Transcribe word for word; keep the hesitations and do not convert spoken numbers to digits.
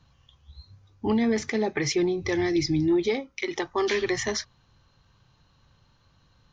Una vez que la presión interna disminuye, el tapón regresa a su lugar.